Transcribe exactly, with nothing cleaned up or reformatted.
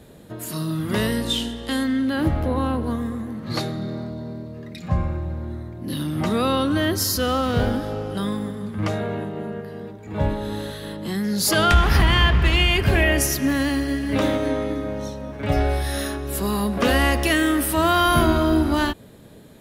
For rich and the poor ones, the road is so long, and so happy Christmas for black and for